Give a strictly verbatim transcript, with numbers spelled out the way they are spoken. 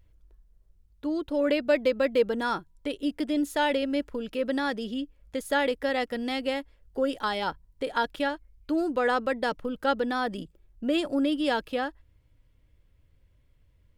तू थोह्ड़े बड्डे बड्डे बना ते इक दिन साढ़े में फुलके बना दी ही ते साढ़े घरै कन्नै गै कोई आया ते आखेआ तूं बड़ा बड्डा फुलका बना दी में उ'नेंगी आखेआ